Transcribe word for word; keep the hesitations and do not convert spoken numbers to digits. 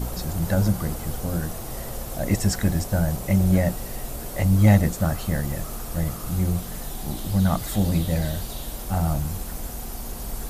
says he doesn't break his word, uh, it's as good as done, and yet, and yet it's not here yet, right? You, we're not fully there. Um,